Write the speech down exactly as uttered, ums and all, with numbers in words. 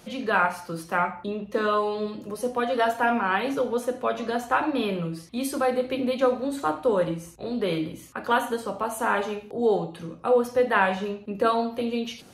de gastos, tá? Então, você pode gastar mais ou você pode gastar menos. Isso vai depender de alguns fatores. Um deles, a classe da sua passagem, o outro, a hospedagem. Então, tem gente que